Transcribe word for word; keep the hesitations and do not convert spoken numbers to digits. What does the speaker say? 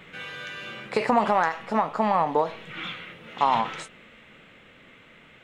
Okay, come on, come on, come on, come on, boy. Aw.